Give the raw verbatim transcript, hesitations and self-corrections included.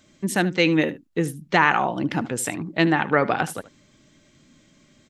something that is that all encompassing and that robust. Like,